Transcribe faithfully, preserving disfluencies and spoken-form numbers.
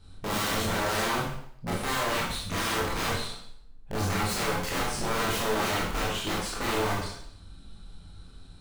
The phalanx drew close, as though some transcendental light approached its clearance.